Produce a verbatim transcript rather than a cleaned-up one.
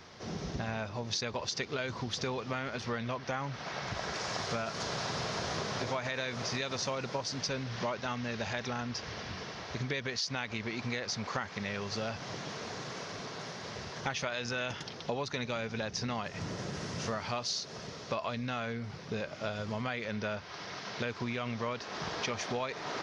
Uh, obviously I've got to stick local still at the moment as we're in lockdown, but if I head over to the other side of Bossington, right down near the headland, it can be a bit snaggy, but you can get some cracking eels there. Actually, there's a, I was going to go over there tonight for a huss, but I know that uh, my mate and uh, local young rod, Josh White,